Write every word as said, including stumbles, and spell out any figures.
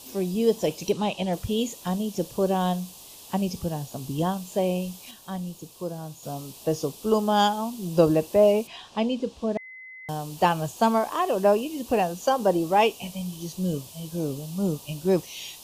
for you, it's like to get my inner peace, I need to put on, I need to put on some Beyonce. I need to put on some Peso Pluma, Doble P. I need to put on um, Donna Summer. I don't know. You need to put on somebody, right? And then you just move and groove and move and groove.